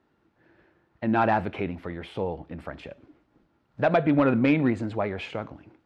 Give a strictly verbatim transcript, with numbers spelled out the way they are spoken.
and not advocating for your soul in friendship. That might be one of the main reasons why you're struggling.